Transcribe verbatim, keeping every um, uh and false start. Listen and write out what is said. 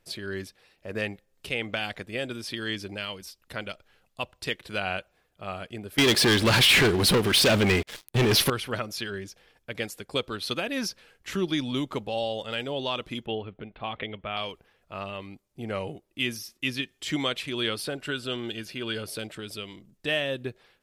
series, and then came back at the end of the series, and now it's kind of upticked that uh, in the Phoenix series last year. It was over seventy in his first round series against the Clippers. So that is truly Luka Ball, and I know a lot of people have been talking about, um, you know, is is it too much heliocentrism? Is heliocentrism dead?